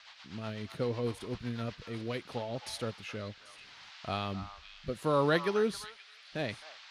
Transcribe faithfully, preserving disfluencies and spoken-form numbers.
my co-host opening up a White Claw to start the show. Um, but for our regulars, hey,